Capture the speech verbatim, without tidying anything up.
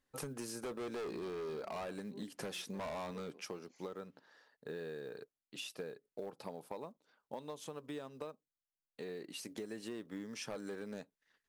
Zaten dizide böyle e, ailenin ilk taşınma anı, çocukların e, işte ortamı falan. Ondan sonra bir yandan e, işte geleceği büyümüş hallerini